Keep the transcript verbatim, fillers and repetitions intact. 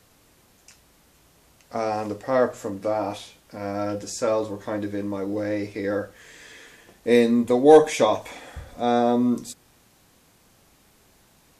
and apart from that, uh, the cells were kind of in my way here in the workshop. Um,